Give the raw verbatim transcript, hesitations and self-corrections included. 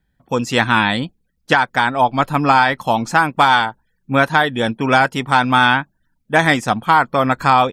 ผลเสียหายจากการออกมาทำลายของสร้างป่าเมื่อท้ายเดือนตุลาที่ผ่านมาได้ให้สัมภาษณ์ต่อนักข่าว